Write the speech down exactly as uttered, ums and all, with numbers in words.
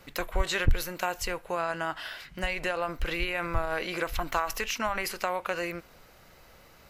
Također reprezentacija koja na, na idealan prijem igra fantastično, ali isto tako kada im